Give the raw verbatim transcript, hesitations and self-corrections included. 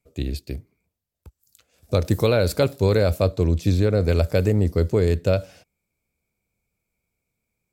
artisti. Particolare scalpore ha fatto l'uccisione dell'accademico e poeta